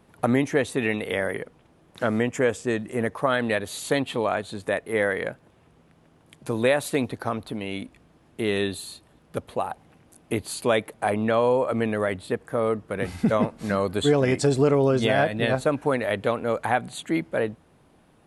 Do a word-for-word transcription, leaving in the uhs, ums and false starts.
I'm interested in an area. I'm interested in a crime that essentializes that area. The last thing to come to me is the plot. It's like I know I'm in the right zip code, but I don't know the street. Really, it's as literal as yeah, that? And then yeah, and at some point I don't know. I have the street, but I